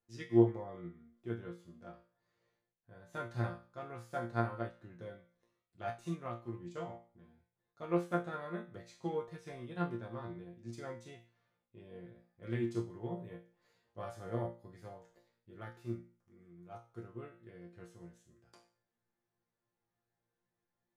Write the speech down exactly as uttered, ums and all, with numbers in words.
이십구 번 띄워드렸습니다. 산타나, 칼로스 산타나가 이끌던 라틴 락 그룹이죠. 네. 칼로스 산타나는 멕시코 태생이긴 합니다만 네, 일찌감치 예, 엘에이 쪽으로 예, 와서요. 거기서 이 라틴 음, 락 그룹을 예, 결성을 했습니다.